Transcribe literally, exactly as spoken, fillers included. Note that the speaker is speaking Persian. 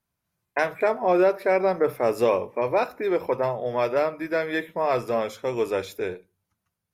کم کم عادت کردم به فضا و وقتی به خودم اومدم دیدم یک ماه از دانشگاه گذشته.